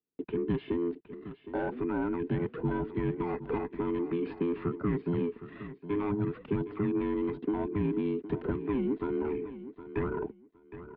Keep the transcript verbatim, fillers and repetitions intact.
Conditions off and on in day twelve is not Papa and B C for Grizzly. And I would have killed three million small baby to prevent the night.